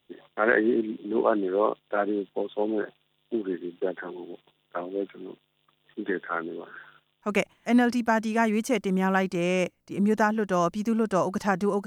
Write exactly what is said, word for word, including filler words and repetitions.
ဒါလည်းအရေးလိုအပ်နေတော့ဒါတွေပေါ်ဆောင်မဲ့ဥပဒေတွေပြဋ္ဌာန်းဖို့ဒါပဲကျွန်တော်သိတဲ့ထားနေပါတယ်ဟုတ်ကဲ့ N L D ပါတီကရွေးချယ်တင်မြှောက်လိုက်တဲ့ဒီအမျိုးသားလွှတ်တော်ပြည်သူ့လွှတ်တော်ဥက္ကဋ္ဌဒုဥက္က